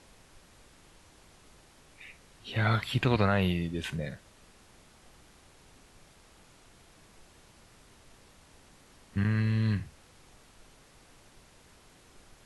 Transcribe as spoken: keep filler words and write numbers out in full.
いやー、聞いたことないですね。うーん。